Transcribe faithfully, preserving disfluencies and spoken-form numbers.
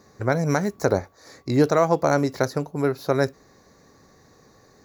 hermanas maestras, y yo trabajo para administración conversacional.